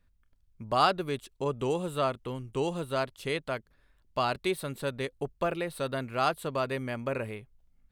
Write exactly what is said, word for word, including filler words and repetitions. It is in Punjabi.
ਬਾਅਦ ਵਿੱਚ ਉਹ ਦੋ ਹਜ਼ਾਰ ਤੋਂ ਦੋ ਹਜ਼ਾਰ ਛੇ ਤੱਕ ਭਾਰਤੀ ਸੰਸਦ ਦੇ ਉੱਪਰਲੇ ਸਦਨ ਰਾਜ ਸਭਾ ਦੇ ਮੈਂਬਰ ਰਹੇ।